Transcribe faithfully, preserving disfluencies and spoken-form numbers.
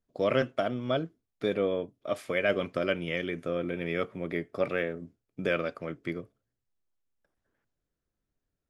corre tan mal, pero afuera con toda la niebla y todos los enemigos como que corre de verdad como el pico.